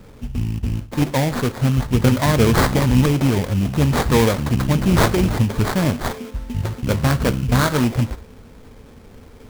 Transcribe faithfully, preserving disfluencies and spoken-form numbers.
It also comes with an auto-scanning radio and you can store up to twenty stations per sense. The backup battery can